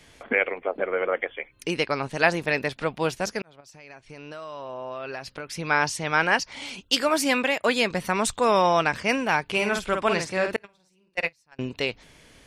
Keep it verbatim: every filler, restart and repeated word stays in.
Un placer, un placer, de verdad que sí. Y de conocer las diferentes propuestas que nos vas a ir haciendo las próximas semanas. Y como siempre, oye, empezamos con agenda. ¿Qué, ¿Qué nos propones? ¿Qué tenemos así interesante?